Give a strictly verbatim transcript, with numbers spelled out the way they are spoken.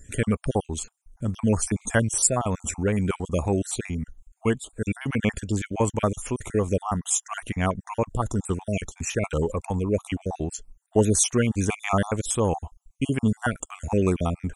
became a pause, and the most intense silence reigned over the whole scene, which, illuminated as it was by the flicker of the lamp striking out broad patterns of light and shadow upon the rocky walls, was as strange as any I ever saw, even in that unholy land.